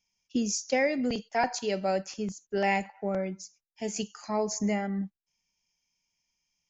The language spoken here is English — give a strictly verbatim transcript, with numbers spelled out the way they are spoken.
He's terribly touchy about his "black wards", as he calls them.